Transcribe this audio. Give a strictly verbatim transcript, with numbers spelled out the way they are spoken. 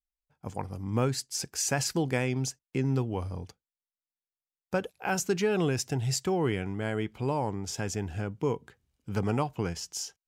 of one of the most successful games in the world. But as the journalist and historian Mary Pallon says in her book, The Monopolists,